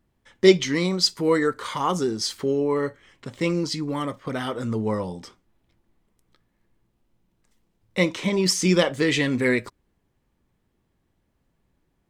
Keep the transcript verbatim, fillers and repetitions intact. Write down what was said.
Big dreams for your causes, for the things you want to put out in the world. And can you see that vision very clearly?